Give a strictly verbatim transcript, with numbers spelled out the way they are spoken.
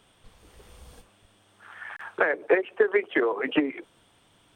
Ναι, έχετε δίκιο.